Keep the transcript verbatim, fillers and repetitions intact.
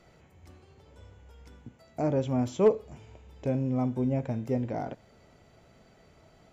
Ares masuk dan lampunya gantian ke Ares.